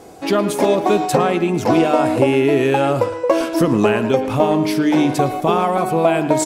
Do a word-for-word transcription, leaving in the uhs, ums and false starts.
Drums forth the tidings, we are here, from land of palm tree to far off land of